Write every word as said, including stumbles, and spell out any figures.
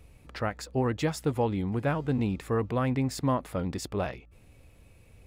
tracks or adjust the volume without the need for a blinding smartphone display.